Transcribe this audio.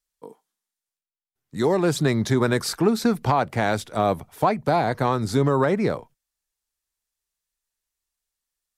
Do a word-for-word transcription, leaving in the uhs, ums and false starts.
You're listening to an exclusive podcast of Fight Back on Zoomer Radio.